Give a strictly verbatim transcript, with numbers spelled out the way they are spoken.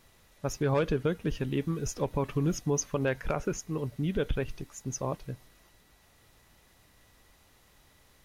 Was wir heute wirklich erleben, ist Opportunismus von der krassesten und niederträchtigsten Sorte.